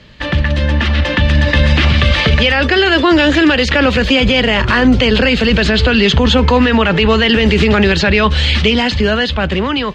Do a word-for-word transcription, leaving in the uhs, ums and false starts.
Y el alcalde de Cuenca, Ángel Mariscal, ofrecía ayer ante el rey Felipe sexto el discurso conmemorativo del veinticinco aniversario de las ciudades patrimonio.